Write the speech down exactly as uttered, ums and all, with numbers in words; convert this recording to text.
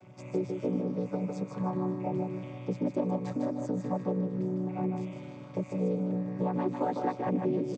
die Hingebung zu kommen, dich mit der Natur zu verbinden. Und deswegen, ja, mein Vorschlag an dich.